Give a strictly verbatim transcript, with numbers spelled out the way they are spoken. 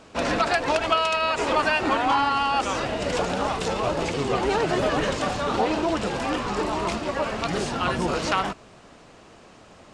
すいません、通ります。すいません、通ります。あれです。